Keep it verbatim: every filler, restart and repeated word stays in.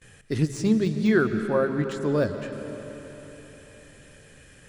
It had seemed a year before I reached the ledge.